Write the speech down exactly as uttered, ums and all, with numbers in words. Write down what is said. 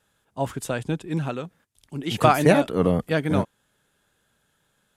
aufgezeichnet in Halle. Und ich ein war Konzert, einer, oder? Ja, genau. Ja.